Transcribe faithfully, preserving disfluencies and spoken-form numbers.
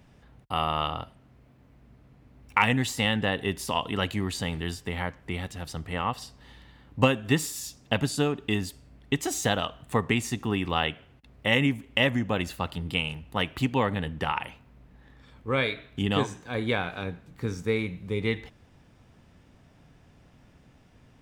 Uh, I understand that it's all, like you were saying, there's they had they had to have some payoffs, but this episode is it's a setup for basically like any everybody's fucking game. Like people are gonna die, right? You know, uh, yeah, because uh, they they did.